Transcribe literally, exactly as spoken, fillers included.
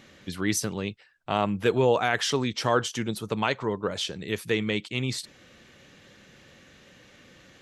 recently um, that will actually charge students with a microaggression if they make any